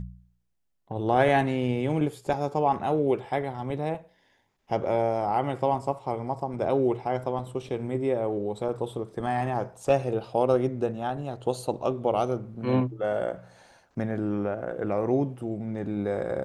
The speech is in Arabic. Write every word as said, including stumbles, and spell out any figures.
والله يعني يوم الافتتاح ده طبعا اول حاجه هعملها، هبقى عامل طبعا صفحه للمطعم ده. اول حاجه طبعا سوشيال ميديا او وسائل التواصل الاجتماعي يعني هتسهل الحوار ده جدا، يعني هتوصل اكبر عدد من ال امم. من ال- العروض ومن